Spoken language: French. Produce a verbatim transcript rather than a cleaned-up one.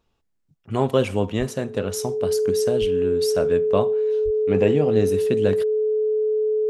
Non, en vrai, je vois bien, c'est intéressant parce que ça, je le savais pas. Mais d'ailleurs, les effets de la